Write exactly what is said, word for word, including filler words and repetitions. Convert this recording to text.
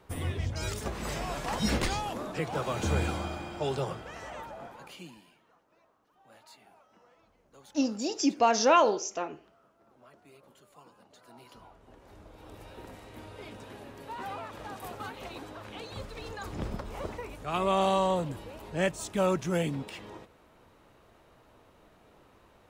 Picked up our trail. Hold on. A key. Where to? Идите, пожалуйста. Come on, let's go drink.